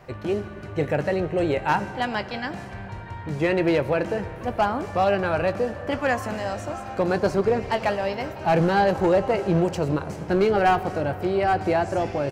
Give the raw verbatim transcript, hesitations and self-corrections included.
King, y el cartel incluye a La Máquina, Johnny Villafuerte, The Pound, Paola Navarrete, Tripulación de Osos, Cometa Sucre, Alcaloides, Armada de Juguete y muchos más. También habrá fotografía, teatro, poesía.